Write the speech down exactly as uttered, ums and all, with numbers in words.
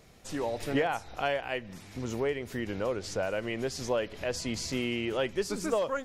Few alternates. Yeah, I, I was waiting for you to notice that. I mean, this is like S E C. Like this, this is, is the.